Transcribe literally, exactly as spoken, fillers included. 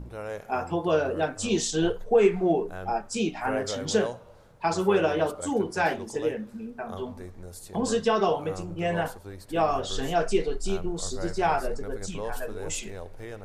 啊，透过让祭司会幕啊祭坛的成圣，他是为了要住在以色列人民当中，同时教导我们今天呢，要神要借着基督十字架的这个祭坛的流血，